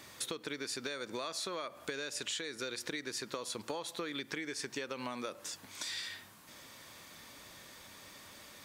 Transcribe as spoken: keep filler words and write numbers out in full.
sto trideset devet glasova, pedeset šest zarez trideset osam posto ili trideset jedan mandat.